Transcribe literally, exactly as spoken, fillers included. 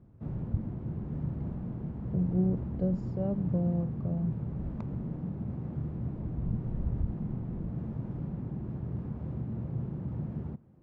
будто собака.